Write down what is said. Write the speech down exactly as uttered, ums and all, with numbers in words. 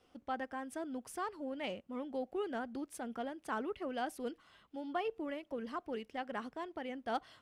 उत्पादकांचं नुकसान होऊ नये म्हणून गोकुळनं दूध संकलन चालू ठेवलं असून मुंबई, पुणे, कोल्हापूर इथल्या ग्राहकांपर्यंत